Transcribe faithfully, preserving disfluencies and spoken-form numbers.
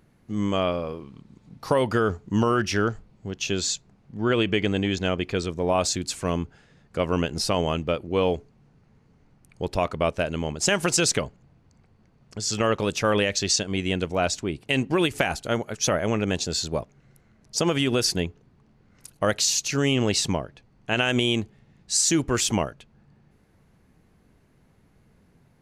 uh, Kroger merger, which is really big in the news now because of the lawsuits from government and so on, but we'll we'll talk about that in a moment. San Francisco. This is an article that Charlie actually sent me the end of last week. And really fast. I, sorry, I wanted to mention this as well. Some of you listening are extremely smart. And I mean super smart.